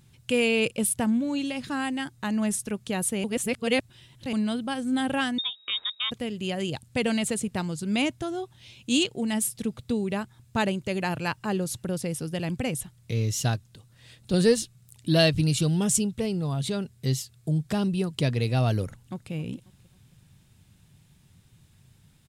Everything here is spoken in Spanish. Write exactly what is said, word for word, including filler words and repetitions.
que está muy lejana a nuestro quehacer. Nos vas narrando del día a día, pero necesitamos método y una estructura para integrarla a los procesos de la empresa. Exacto. Entonces, la definición más simple de innovación es un cambio que agrega valor. Ok.